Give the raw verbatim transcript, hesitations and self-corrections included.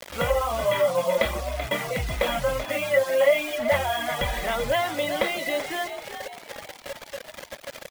It's gonna be a late night. Now let me lead you to